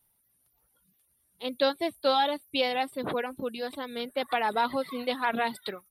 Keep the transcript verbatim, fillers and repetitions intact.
Entonces todas las piedras se fueron furiosamente para abajo sin dejar rastro.